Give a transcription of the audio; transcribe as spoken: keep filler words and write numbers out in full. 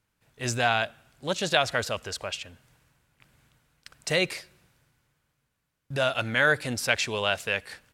is that let's just ask ourselves this question. Take the American sexual ethic